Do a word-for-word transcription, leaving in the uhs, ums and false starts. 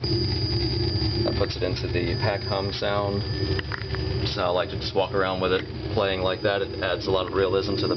That puts it into the pack hum sound. So I like to just walk around with it playing like that. It adds a lot of realism to the